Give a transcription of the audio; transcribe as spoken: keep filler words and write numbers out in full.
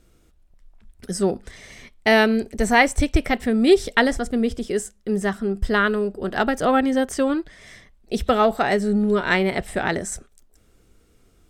So, ähm, das heißt, Tick-Tick hat für mich alles, was mir wichtig ist, in Sachen Planung und Arbeitsorganisation. Ich brauche also nur eine App für alles.